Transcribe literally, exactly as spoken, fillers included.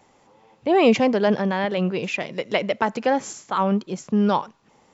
then when you trying to learn another language right like like that particular sound is not